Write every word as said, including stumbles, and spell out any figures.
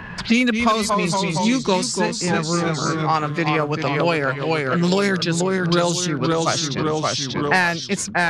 Being deposed means you go sit in a room on a video with a lawyer, and the lawyer just grills you with questions. And it's